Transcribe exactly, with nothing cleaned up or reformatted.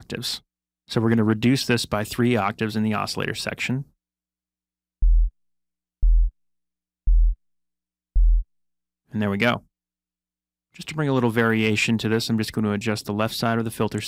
octaves. So we're going to reduce this by three octaves in the oscillator section. And there we go. Just to bring a little variation to this, I'm just going to adjust the left side of the filter